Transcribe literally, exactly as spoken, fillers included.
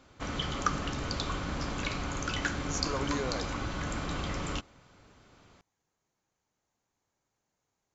Исправляй.